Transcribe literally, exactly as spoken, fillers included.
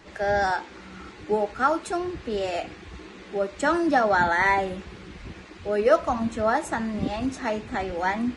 个我高中毕业，我中Jawa Lai，我有工作三年在台湾。